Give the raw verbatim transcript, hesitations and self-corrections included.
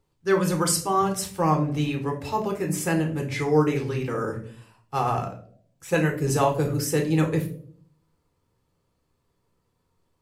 There was a response from the Republican Senate Majority Leader, uh, Senator Gazelka, who said, you know, if